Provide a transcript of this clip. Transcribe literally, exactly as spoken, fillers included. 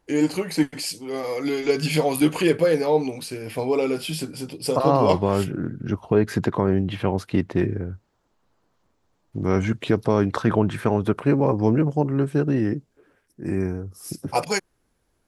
Et le truc, c'est que euh, le- la différence de prix est pas énorme, donc c'est, enfin voilà, là-dessus, c'est c'est- c'est à toi de Ah, voir. bah, je, je croyais que c'était quand même une différence qui était. euh, bah, vu qu'il n'y a pas une très grande différence de prix, bah, vaut mieux prendre le ferry. Et, et, euh, Après,